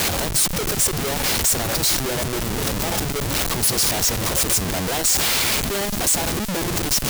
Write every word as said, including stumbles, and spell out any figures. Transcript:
Sudah tersedia seratus dua puluh ribu tempat tidur khusus pasien covid sembilan belas yang saat ini baru terus